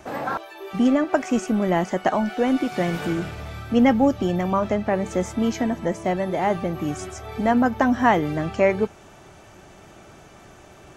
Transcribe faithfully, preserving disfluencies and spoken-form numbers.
Bilang pagsisimula sa taong twenty twenty, minabuti ng Mountain Provinces Mission of the Seventh-day Adventists na magtanghal ng care group